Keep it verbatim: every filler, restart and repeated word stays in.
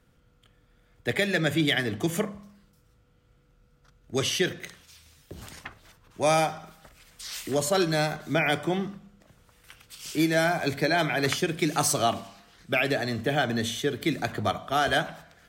تكلم فيه عن الكفر والشرك، ووصلنا معكم إلى الكلام على الشرك الأصغر بعد أن انتهى من الشرك الأكبر. قال